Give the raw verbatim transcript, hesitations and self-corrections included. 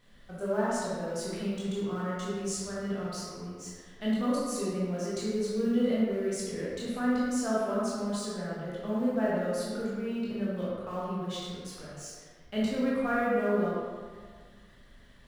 Of the last of those who came to do honor to these splendid obsequies, and most soothing was it to his wounded and weary spirit to find himself once more surrounded only by those who could read in a look all he wished to express, and who required no law